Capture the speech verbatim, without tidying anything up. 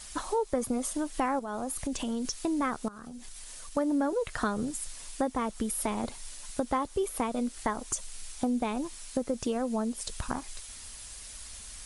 The whole business of a farewell is contained in that line. When the moment comes, let that be said, let that be said and felt, and then let the dear ones depart.